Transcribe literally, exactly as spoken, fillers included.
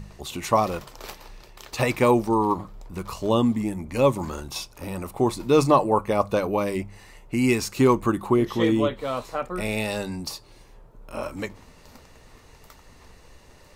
to try to take over the Colombian governments, and of course it does not work out that way. He is killed pretty quickly, like, uh, and uh, Mc